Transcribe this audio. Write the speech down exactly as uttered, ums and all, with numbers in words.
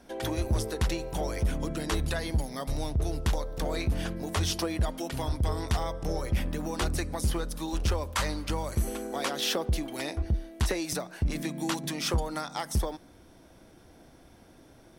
To it was the decoy. Odreni diamond, I'm one gun pot toy. Moving straight up, up and bang, ah boy. They wanna take my sweat, go chop, enjoy. Why I shock you, eh? Taser, if you go to show, na ask for.